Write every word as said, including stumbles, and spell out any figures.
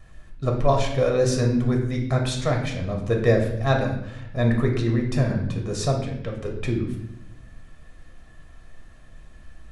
Laploshka listened with the abstraction of the deaf adder and quickly returned to the subject of the tuve.